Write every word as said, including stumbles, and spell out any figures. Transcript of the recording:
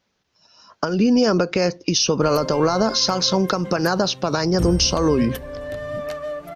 En línia amb aquest i sobre la teulada s'alça un campanar d'espadanya d'un sol ull.